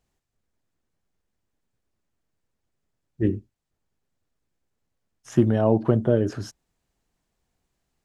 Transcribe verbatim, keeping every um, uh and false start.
Sí, sí me he dado cuenta de eso.